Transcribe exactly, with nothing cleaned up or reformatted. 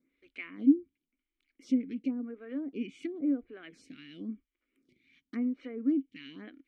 began. So it began with a lot, it started off lifestyle. And so with that,